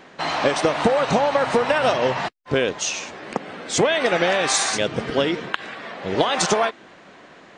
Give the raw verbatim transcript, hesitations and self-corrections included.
It's the fourth homer for Neto. Pitch. Swing and a miss. At the plate. He lines it to right.